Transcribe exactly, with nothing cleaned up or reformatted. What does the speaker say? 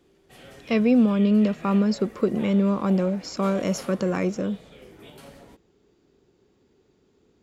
Every morning the farmers would put manure on the soil as fertiliser.